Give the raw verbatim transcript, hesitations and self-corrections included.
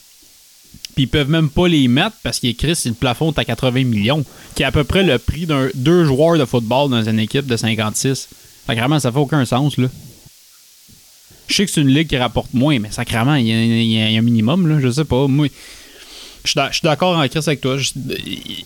Puis ils peuvent même pas les mettre parce qu'il est écrit si le plafond est à quatre-vingts millions, qui est à peu près le prix d'un deux joueurs de football dans une équipe de cinquante-six. Sacrément, ça fait aucun sens, là. Je sais que c'est une ligue qui rapporte moins, mais sacrément, il y, y, y a un minimum, là. Je sais pas. Moi, je suis d'accord en crise avec toi. Je,